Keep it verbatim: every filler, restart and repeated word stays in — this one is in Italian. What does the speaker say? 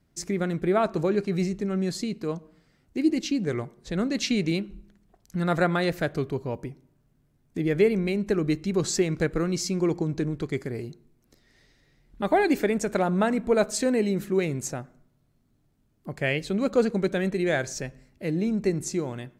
scrivano in privato, voglio che visitino il mio sito, devi deciderlo. Se non decidi, non avrà mai effetto il tuo copy. Devi avere in mente l'obiettivo sempre per ogni singolo contenuto che crei. Ma qual è la differenza tra la manipolazione e l'influenza? Ok? Sono due cose completamente diverse. È l'intenzione.